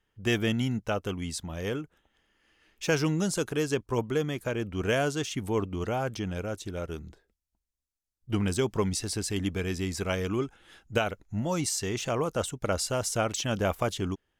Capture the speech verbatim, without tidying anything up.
devenind tatăl lui Ismael și ajungând să creeze probleme care durează și vor dura generații la rând. Dumnezeu promisese să elibereze Israelul, dar Moise și-a luat asupra sa sarcina de a face lucruri